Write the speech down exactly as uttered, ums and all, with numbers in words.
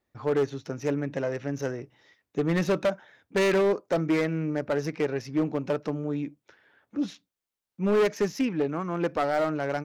mejore sustancialmente la defensa de, de Minnesota, pero también me parece que recibió un contrato muy, pues, muy accesible, ¿no? No le pagaron la gran